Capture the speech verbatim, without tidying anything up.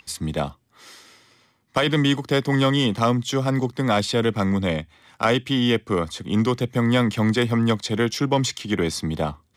있습니다. 바이든 미국 대통령이 다음 주 한국 등 아시아를 방문해 아이피이에프, 즉 인도태평양 경제협력체를 출범시키기로 했습니다.